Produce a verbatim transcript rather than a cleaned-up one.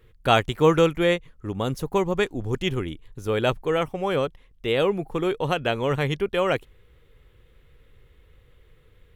কাৰ্তিকৰ দলটোৱে ৰোমাঞ্চকৰভাৱে উভতি ধৰি জয়লাভ কৰাৰ সময়ত তেওঁৰ মুখলৈ অহা ডাঙৰ হাঁহিটো তেওঁ ৰাখি